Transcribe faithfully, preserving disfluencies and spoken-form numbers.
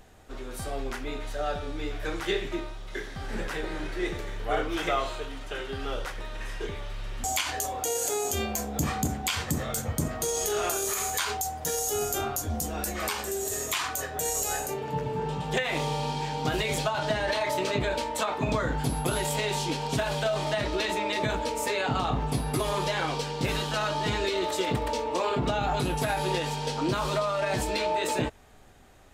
I do a song with me. Shout out to me. Come get me. Right me off and you turning up. Gang, my niggas bout that action, nigga. Talking word, bullets hit you. Chopped up that glizzy, nigga. Say it up, blow him down. Hit it out the end of your chick. Rolling block on the trapping this. I'm not with all that sneak dissing.